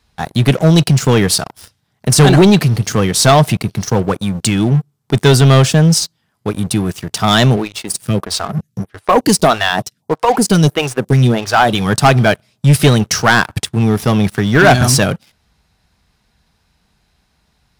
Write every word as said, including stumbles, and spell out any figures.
Uh, you could only control yourself. And so when you can control yourself, you can control what you do with those emotions, what you do with your time, what you choose to focus on. And if you're focused on that, we're focused on the things that bring you anxiety. And we were talking about you feeling trapped when we were filming for your yeah. episode.